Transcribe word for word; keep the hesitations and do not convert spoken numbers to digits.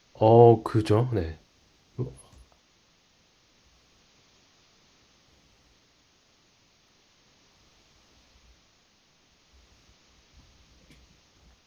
어 그죠. 네. 어